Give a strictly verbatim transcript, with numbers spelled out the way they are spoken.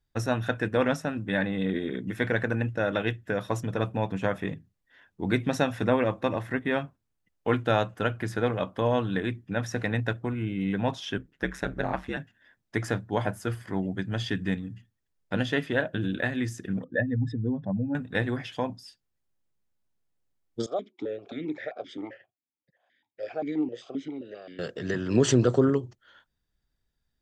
مثلا خدت الدوري مثلا يعني بفكره كده ان انت لغيت خصم ثلاث نقط مش عارف ايه، وجيت مثلا في دوري ابطال افريقيا قلت هتركز في دوري الابطال، لقيت نفسك ان انت كل ماتش بتكسب بالعافيه، بتكسب واحد صفر وبتمشي الدنيا. فانا شايف يا الاهلي الاهلي الموسم دوت عموما الاهلي وحش خالص. بالظبط، انت عندك حق بصراحه. احنا جينا نبص مثلا للموسم ده كله،